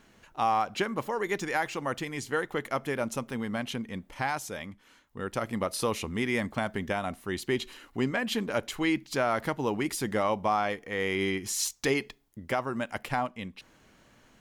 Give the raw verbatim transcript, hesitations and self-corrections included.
Uh, Jim, before we get to the actual martinis, very quick update on something we mentioned in passing. We were talking about social media and clamping down on free speech. We mentioned a tweet uh, a couple of weeks ago by a state government account in